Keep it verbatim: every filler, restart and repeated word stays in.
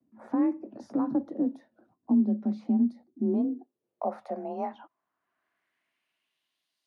Faak slagget it om de pasjint min ofte mear.